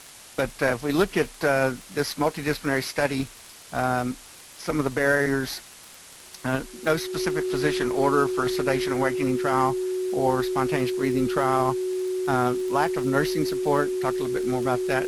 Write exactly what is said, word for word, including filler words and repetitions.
But uh, if we look at uh, this multidisciplinary study, um, some of the barriers, uh, no specific physician order for a sedation awakening trial or spontaneous breathing trial, uh, lack of nursing support, talk a little bit more about that